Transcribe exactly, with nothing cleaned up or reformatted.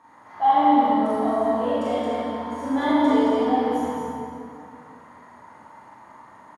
pioneers of latent semantic analysis.